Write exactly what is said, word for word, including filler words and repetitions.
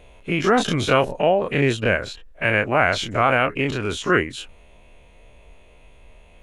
He dressed himself all in his best, and at last got out into the streets.